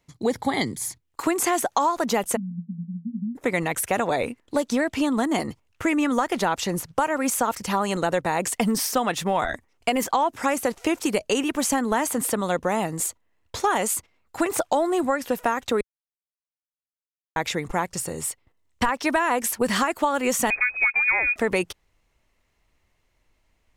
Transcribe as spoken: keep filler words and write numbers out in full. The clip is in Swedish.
with Quince. Quince has all the jet set for your next getaway, like European linen, premium luggage options, buttery soft Italian leather bags, and so much more. And is all priced at fifty to eighty percent less than similar brands. Plus, Quince only works with factory manufacturing practices. Pack your bags with high-quality essentials for vacation.